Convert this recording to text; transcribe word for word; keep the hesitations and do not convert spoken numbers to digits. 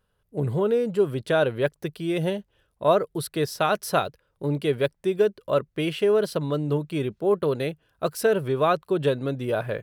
उन्होंने जो विचार व्यक्त किए हैं, और उसके साथ साथ, उनके व्यक्तिगत और पेशेवर संबंधों की रिपोर्टों ने, अक्सर विवाद को जन्म दिया है.